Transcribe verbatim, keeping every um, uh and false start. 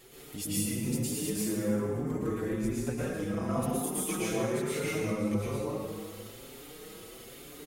Если вы проговорили такие, нам человек совершенно не назвал.